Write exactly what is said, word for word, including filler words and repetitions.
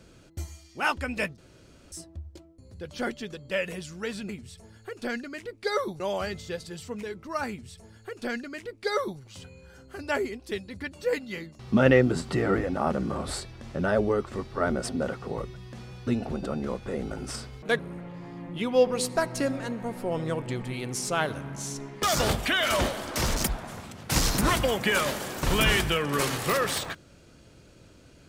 Welcome to the Church of the Dead has risen and turned them into ghouls. Our ancestors from their graves and turned them into ghouls. And they intend to continue. My name is Darian Atomos, and I work for Primus Medicorp. Delinquent on your payments. The, you will respect him and perform your duty in silence. Double kill! Triple kill! Played the reverse.